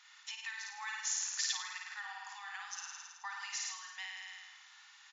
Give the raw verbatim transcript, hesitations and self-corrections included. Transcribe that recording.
Think there's more to this spook story than Colonel McClure knows of, or at least will admit.